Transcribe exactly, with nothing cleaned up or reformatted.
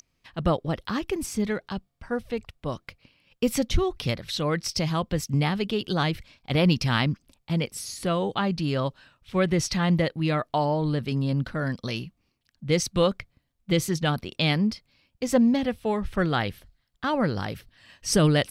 about what I consider a perfect book. It's a toolkit of sorts to help us navigate life at any time, and it's so ideal for this time that we are all living in currently. This book, This Is Not the End, is a metaphor for life, our life. So let's